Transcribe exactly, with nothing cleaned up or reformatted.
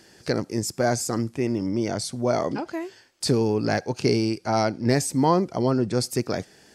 kind of inspire something in me as well. Okay. To like, okay, uh, next month, I want to just take like